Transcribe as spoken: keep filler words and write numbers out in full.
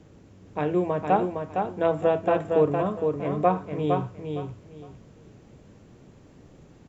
Alu Matar, Navratan Korma, and Banh Mi.